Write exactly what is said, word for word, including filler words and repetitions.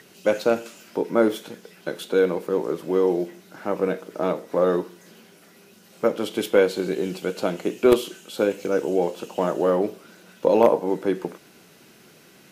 better, but most external filters will have an outflow that just disperses it into the tank. It does circulate the water quite well, but a lot of other people